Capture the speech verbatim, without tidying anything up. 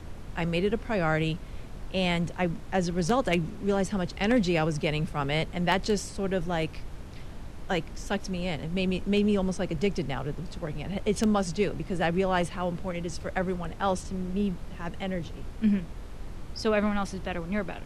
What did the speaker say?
I made it a priority, and I, as a result, I realized how much energy I was getting from it, and that just sort of like, like sucked me in. It made me made me almost like addicted now to, to working at it. It's a must do because I realize how important it is for everyone else to me have energy. Mm-hmm. So everyone else is better when you're better.